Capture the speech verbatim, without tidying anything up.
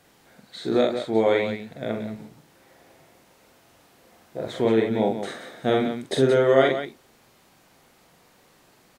So that's why um, that's why they molt. Um, to the right,